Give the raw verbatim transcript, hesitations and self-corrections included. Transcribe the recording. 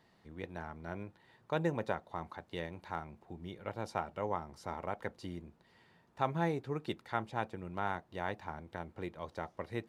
เวียดนามนั้นก็เนื่องมาจากความขัดแย้งทางภูมิรัฐศาสตร์ระหว่างสหรัฐกับจีนทำให้ธุรกิจข้ามชาติจำนวนมากย้ายฐานการผลิตออกจากประเทศ